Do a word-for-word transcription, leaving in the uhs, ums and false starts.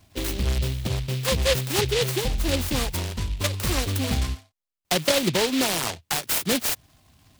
Available now at Smith's